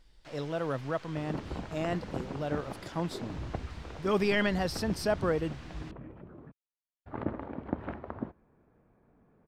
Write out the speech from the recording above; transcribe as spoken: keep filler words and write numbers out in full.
a letter of reprimand, and a letter of counseling. Though the airman has since separated,